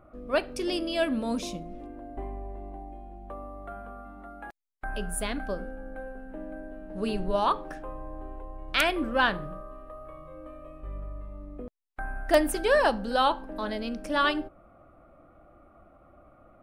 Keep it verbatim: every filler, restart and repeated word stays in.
rectilinear motion. Example: we walk and run. Consider a block on an inclined